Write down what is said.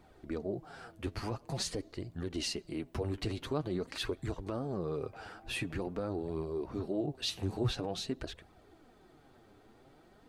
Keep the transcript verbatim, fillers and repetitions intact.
bureaux, de pouvoir constater le décès. Et pour nos territoires, d'ailleurs, qu'ils soient urbains, euh, suburbains ou euh, ruraux, c'est une grosse avancée parce que